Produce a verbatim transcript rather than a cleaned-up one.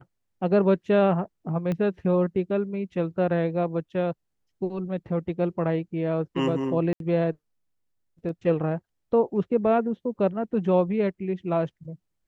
अगर बच्चा ह- हमेशा थ्योरेटिकल में ही चलता रहेगा, बच्चा स्कूल में थ्योरेटिकल पढ़ाई किया, उसके बाद हम्म कॉलेज भी आया तो चल रहा है, तो उसके बाद उसको करना तो जॉब ही एटलीस्ट लास्ट में।